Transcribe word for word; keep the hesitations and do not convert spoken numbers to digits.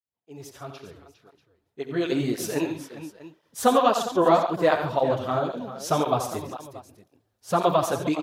in this country. It really is. And, and some of us grew up with alcohol at home, some of us didn't. Some of us are big